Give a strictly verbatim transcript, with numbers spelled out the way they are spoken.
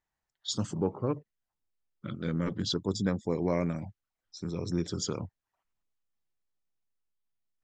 Arsenal Football Club. And um, I've been supporting them for a while now, since I was little. So